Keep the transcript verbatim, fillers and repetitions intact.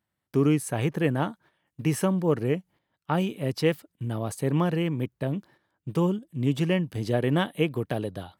ᱛᱩᱨᱩᱭ ᱥᱟᱹᱦᱤᱛ ᱨᱮᱱᱟᱜ ᱰᱤᱥᱮᱢᱵᱚᱨ ᱨᱮ ᱟᱭ ᱮᱭᱤᱪ ᱮᱯᱷ ᱱᱟᱣᱟ ᱥᱮᱨᱢᱟ ᱨᱮ ᱢᱤᱫᱴᱟᱝ ᱫᱚᱞ ᱱᱤᱭᱩᱡᱤᱞᱮᱱᱰ ᱵᱷᱮᱡᱟ ᱨᱮᱱᱟᱜ ᱮ ᱜᱚᱴᱟ ᱞᱮᱫᱟ ᱾